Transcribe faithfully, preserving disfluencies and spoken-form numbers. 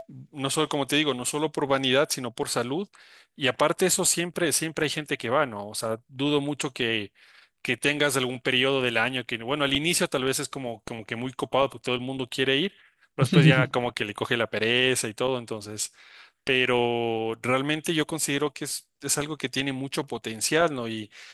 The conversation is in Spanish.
no solo, como te digo, no solo por vanidad, sino por salud. Y aparte eso siempre, siempre hay gente que va, ¿no? O sea, dudo mucho que, que tengas algún periodo del año que, bueno, al inicio tal vez es como, como que muy copado porque todo el mundo quiere ir, pero después ya como que le coge la pereza y todo, entonces, pero realmente yo considero que es, es algo que tiene mucho potencial, ¿no? Y,